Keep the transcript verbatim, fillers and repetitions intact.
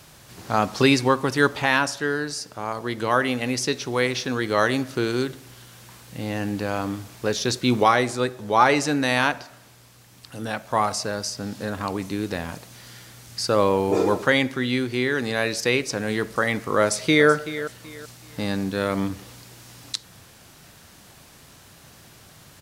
Uh, please work with your pastors uh, regarding any situation regarding food. And um, let's just be wise, wise in that, in that process and, and how we do that. So we're praying for you here in the United States. I know you're praying for us here. And um,